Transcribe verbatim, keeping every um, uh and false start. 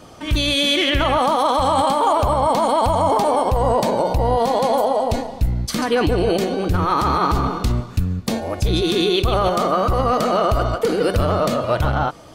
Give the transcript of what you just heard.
일로 차려무나 오집어 뜯어라